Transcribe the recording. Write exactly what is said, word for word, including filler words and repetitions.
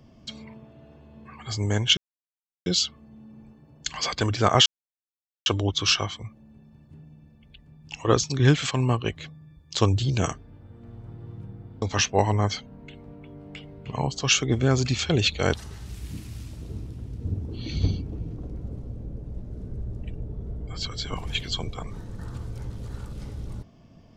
Wenn das ein Mensch ist, was hat er mit dieser Aschebrut zu schaffen? Oder ist ein Gehilfe von Marek, so ein Diener, der versprochen hat, im Austausch für Gewerse die Fälligkeit. Das hört sich aber auch nicht gesund an.